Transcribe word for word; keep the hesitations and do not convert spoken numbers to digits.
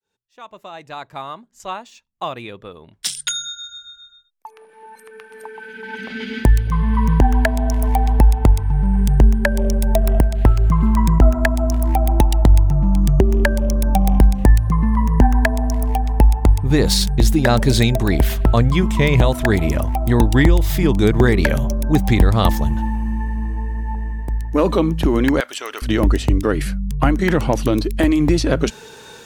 Shopify.com slash audioboom. This is the Alkazine Brief on U K Health Radio, your real feel-good radio, with Peter Hofland. Welcome to a new episode of the Alkazine Brief. I'm Peter Hofland, and in this episode...